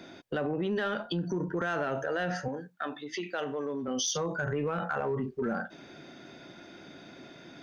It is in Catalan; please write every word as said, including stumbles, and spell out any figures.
La bobina incorporada al telèfon amplifica el volum del so que arriba a l'auricular.